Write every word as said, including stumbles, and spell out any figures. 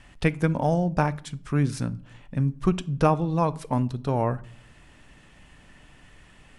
take them all back to prison, and put double locks on the door.